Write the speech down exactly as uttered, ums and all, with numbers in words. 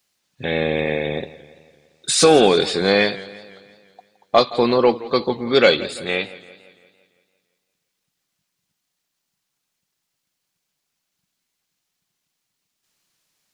えー、そうですね。あ、このろっカ国ぐらいですね。